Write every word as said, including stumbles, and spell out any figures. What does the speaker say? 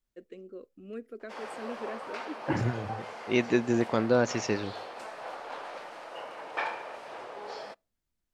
Yo tengo muy poca fuerza en los brazos. ¿Y desde cuándo haces eso?